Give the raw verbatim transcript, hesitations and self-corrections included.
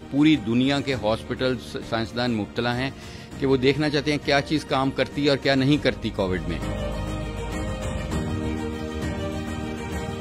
पूरी दुनिया के हॉस्पिटल साइंसदान मुब्तला हैं कि वो देखना चाहते हैं क्या चीज काम करती है और क्या नहीं करती कोविड में।